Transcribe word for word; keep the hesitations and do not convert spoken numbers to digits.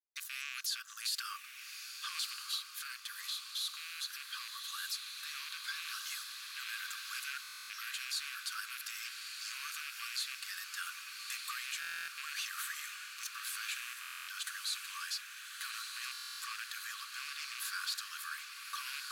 If you would suddenly stop, hospitals, factories, schools, and power plants, they all depend on you. No matter the weather, emergency, or time of day, you're the ones who get it done. At Grainger, we're here for you with professional industrial supplies. Count on real product availability and fast delivery. Call